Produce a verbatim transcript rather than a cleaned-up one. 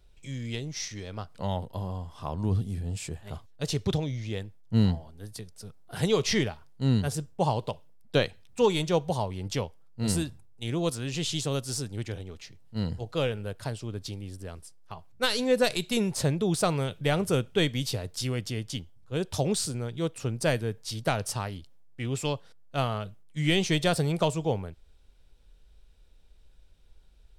语言学嘛。哦哦，好，如果是语言学啊，而且不同语言，嗯，哦，那这这很有趣啦，嗯，但是不好懂。对，做研究不好研究，可是你如果只是去吸收的知识，你会觉得很有趣。嗯，我个人的看书的经历是这样子。好，那因为在一定程度上呢，两者对比起来极为接近，可是同时呢，又存在着极大的差异。比如说，呃，语言学家曾经告诉过我们。